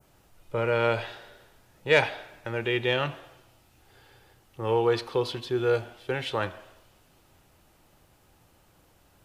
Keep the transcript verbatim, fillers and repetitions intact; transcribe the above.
But uh, yeah, another day down. A little ways closer to the finish line.